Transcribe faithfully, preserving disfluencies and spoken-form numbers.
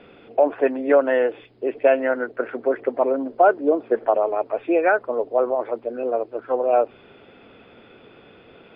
once millones este año en el presupuesto para el MUPAD y once para la pasiega, con lo cual vamos a tener las dos obras